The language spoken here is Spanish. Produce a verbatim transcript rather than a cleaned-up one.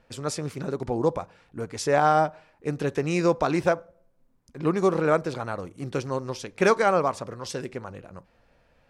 Es una semifinal de Copa Europa. Lo de que sea entretenido, paliza... Lo único relevante es ganar hoy. Entonces no, no sé. Creo que gana el Barça, pero no sé de qué manera, ¿no?